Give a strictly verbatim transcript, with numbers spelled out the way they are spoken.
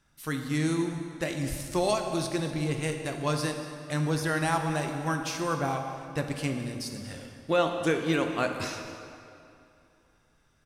for you that you thought was going to be a hit that wasn't? And was there an album that you weren't sure about that became an instant hit? Well, the, you know, I,